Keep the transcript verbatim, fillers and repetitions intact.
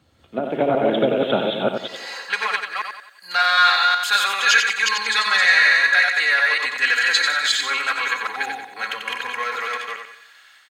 Να είστε καλά, καλησπέρα σας. Λοιπόν, να σας ρωτήσω τι ποιος νομίζαμε μετά και από την τελευταία συνάντηση του Έλληνα Πρωθυπουργού με τον Τούρκο Πρόεδρο